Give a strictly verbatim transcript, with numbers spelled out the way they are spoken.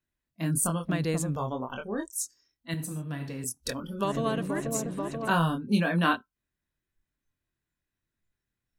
And some of my days involve a lot of words, and some of my days don't involve a lot of words. Um, you know, I'm not